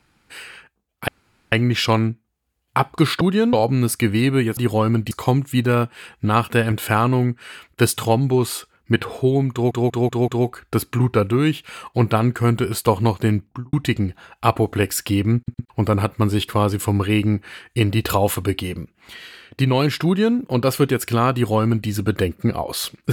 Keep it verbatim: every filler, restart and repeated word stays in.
eigentlich schon abgestudien, verdorbenes Gewebe, jetzt die Räume, die kommt wieder nach der Entfernung des Thrombus mit hohem Druck, Druck, Druck, Druck, Druck das Blut dadurch und dann könnte es doch noch den blutigen Apoplex geben und dann hat man sich quasi vom Regen in die Traufe begeben. Die neuen Studien, und das wird jetzt klar, die räumen diese Bedenken aus.